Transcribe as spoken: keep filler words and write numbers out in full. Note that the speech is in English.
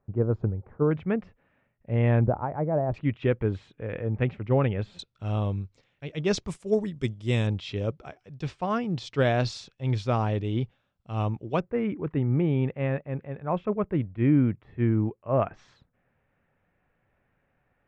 give us some encouragement. And I, I got to ask you, Chip, is, and thanks for joining us. Um, I, I guess before we begin, Chip, define stress, anxiety, um, what they what they mean, and, and, and also what they do to us.